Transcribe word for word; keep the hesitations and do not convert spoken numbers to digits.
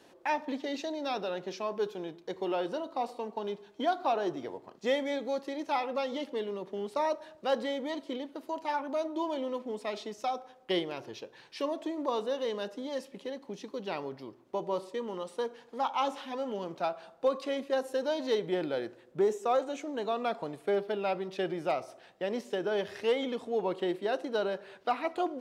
اپلیکیشنی ندارن که شما بتونید اکولایزر رو کاستوم کنید یا کارهای دیگه بکنید. جی بی ال گو تری تقریبا یک میلیون و پانصد و جی بی ال کلیپ فور تقریبا دو میلیون و پانصد ششصد قیمتشه. شما تو این بازه قیمتی یه اسپیکر کوچیک و جمع و جور با باتری مناسب و از همه مهمتر با کیفیت صدای جی بی ال دارید. به سایزشون نگاه نکنید، فلفل نبین چه ریزه است، یعنی صدای خیلی خوب و با کیفیتی داره و حتی